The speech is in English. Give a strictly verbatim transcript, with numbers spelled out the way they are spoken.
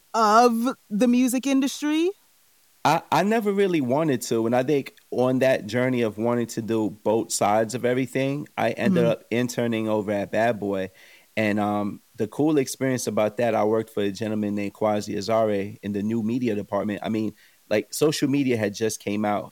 of the music industry? I, I never really wanted to. And I think on that journey of wanting to do both sides of everything, I ended mm-hmm. up interning over at Bad Boy. And um, the cool experience about that, I worked for a gentleman named Kwasi Azare in the new media department. I mean, like social media had just came out